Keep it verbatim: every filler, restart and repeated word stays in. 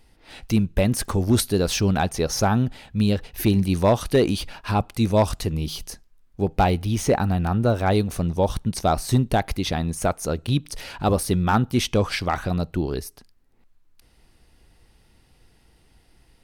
Tim Bendzko wusste das schon, als er sang, mir fehlen die Worte, ich hab die Worte nicht. Wobei diese Aneinanderreihung von Worten zwar syntaktisch einen Satz ergibt, aber semantisch doch schwacher Natur ist.